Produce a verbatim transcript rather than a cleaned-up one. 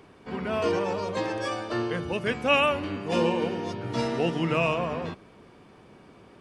Es voz de tango modular.